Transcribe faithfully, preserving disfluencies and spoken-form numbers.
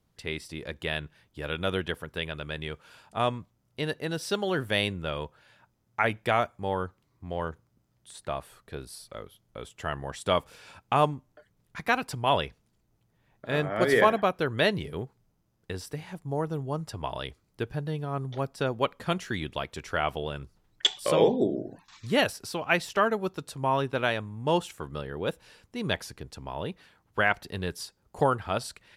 tasty. Again, yet another different thing on the menu. Um, in in a similar vein, though, I got more more stuff because I was I was trying more stuff. Um, I got a tamale, and uh, what's yeah. fun about their menu is they have more than one tamale, depending on what uh, what country you'd like to travel in. So, oh. Yes, so I started with the tamale that I am most familiar with, the Mexican tamale, wrapped in its corn husk,